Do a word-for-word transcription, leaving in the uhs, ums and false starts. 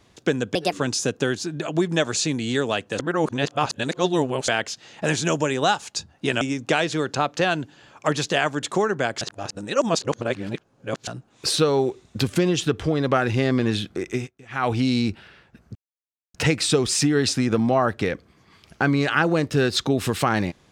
It's been the big difference that there's we've never seen a year like this. And there's nobody left. You know, the guys who are top ten are just average quarterbacks. So to finish the point about him and his how he takes so seriously the market. I mean, I went to school for finance.